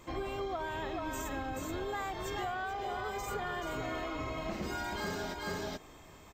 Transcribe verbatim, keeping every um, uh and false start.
rewind, so let's go.